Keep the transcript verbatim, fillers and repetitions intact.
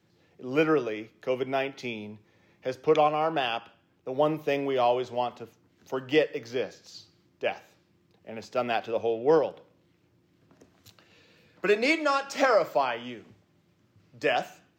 Literally, COVID nineteen has put on our map the one thing we always want to forget exists, death. And it's done that to the whole world. But it need not terrify you, death,